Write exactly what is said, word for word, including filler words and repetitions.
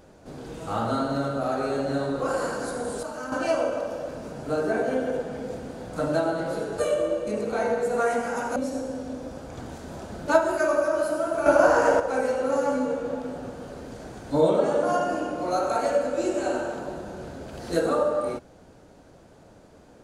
Tanahnya, karyanya, wah susah angel. Belajarnya, tendangannya itu kayak bisa naik ke atas bisa. Tapi kalau kamu sementara lari, kalian lari, mulai lari, mulai kalian gembira, ya toh.